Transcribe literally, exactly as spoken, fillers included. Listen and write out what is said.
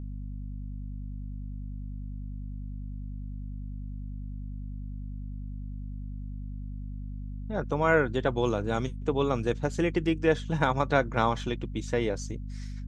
হ্যাঁ, তোমার যেটা বললা যে, আমি তো বললাম যে ফ্যাসিলিটি দিক দিয়ে আসলে আমরা গ্রাম আসলে একটু পিছাই আছি।